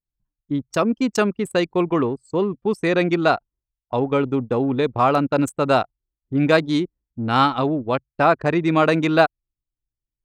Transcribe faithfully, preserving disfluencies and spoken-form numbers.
ಈ ಚಮ್ಕಿ ಚಮ್ಕಿ ಸೈಕಲ್ಗೊಳು ಸ್ವಲ್ಪೂ ಸೇರಂಗಿಲ್ಲಾ ಅವುಗಳ್ದು ಡೌಲೇ ಭಾಳ ಅಂತನಸ್ತದ, ಹಿಂಗಾಗಿ ನಾ ಅವು ವಟ್ಟಾ ಖರೀದಿ ಮಾಡಂಗಿಲ್ಲಾ.